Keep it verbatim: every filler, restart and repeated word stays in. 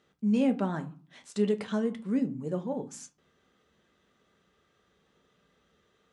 Nearby stood a coloured groom with a horse.